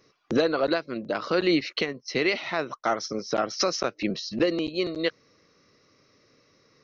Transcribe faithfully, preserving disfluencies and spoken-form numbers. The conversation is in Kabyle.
D aneɣlaf n daxel i yefkan ttriḥa d qqers s rṣas ɣef yimesbaniyen n yiqellalen.